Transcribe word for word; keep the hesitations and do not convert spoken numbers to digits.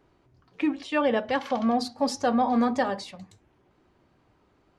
Culture et la performance constamment en interaction.